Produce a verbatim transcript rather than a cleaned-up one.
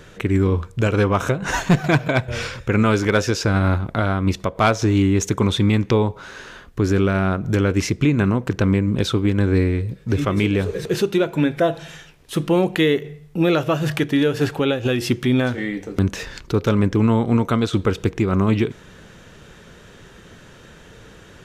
querido dar de baja. Pero no, es gracias a, a mis papás y este conocimiento pues de la, de la disciplina, ¿no? Que también eso viene de, de sí, familia. Eso, eso te iba a comentar. Supongo que una de las bases que te dio esa escuela es la disciplina. Sí, totalmente. Totalmente. Uno, uno cambia su perspectiva, ¿no? Yo...